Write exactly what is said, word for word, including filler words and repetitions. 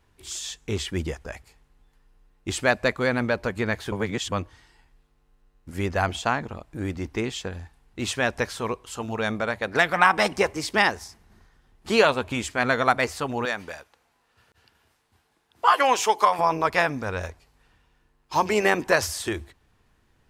és, és vigyetek. Ismertek olyan embert, akinek szükség is van vidámságra, üdítésre? Ismertek szomorú embereket? Legalább egyet ismersz? Ki az, aki ismer legalább egy szomorú embert? Nagyon sokan vannak emberek. Ha mi nem tesszük,